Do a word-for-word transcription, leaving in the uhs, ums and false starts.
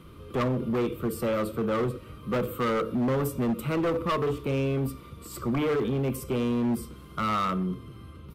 don't wait for sales for those. But for most Nintendo published games, Square Enix games, um,